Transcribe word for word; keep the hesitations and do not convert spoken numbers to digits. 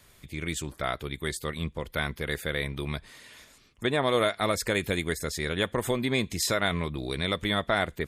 il risultato di questo importante referendum. Veniamo allora alla scaletta di questa sera. Gli approfondimenti saranno due. Nella prima parte